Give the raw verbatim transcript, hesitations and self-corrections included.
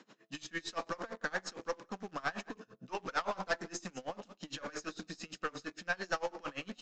destruir sua própria carta, seu próprio campo mágico, dobrar o ataque desse monstro, que já vai ser o suficiente para você finalizar o oponente,